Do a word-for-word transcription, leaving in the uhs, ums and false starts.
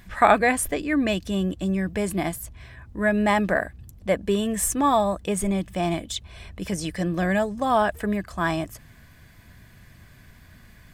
progress that you're making in your business, remember that being small is an advantage because you can learn a lot from your clients.